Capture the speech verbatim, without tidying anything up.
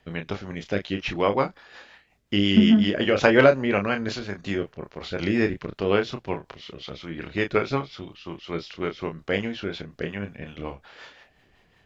movimiento feminista aquí en Chihuahua. Y, y yo, o sea, yo la admiro, ¿no? En ese sentido, por, por ser líder y por todo eso, por, pues, o sea, su ideología y todo eso, su, su, su, su, su empeño y su desempeño en, en lo,